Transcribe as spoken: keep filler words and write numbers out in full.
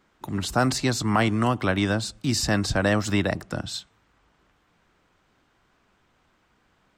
circumstàncies mai no aclarides i sense hereus directes.